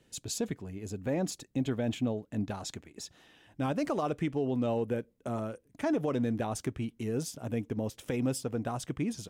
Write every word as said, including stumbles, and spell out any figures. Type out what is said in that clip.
specifically is advanced interventional endoscopies. Now, I think a lot of people will know that uh, kind of what an endoscopy is. I think the most famous of endoscopies is